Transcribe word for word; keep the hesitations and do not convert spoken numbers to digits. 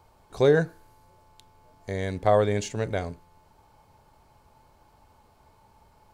Clear, and power the instrument down.